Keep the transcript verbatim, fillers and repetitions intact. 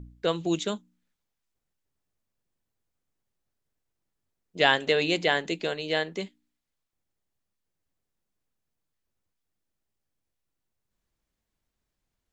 तुम पूछो। जानते भैया जानते, क्यों नहीं जानते।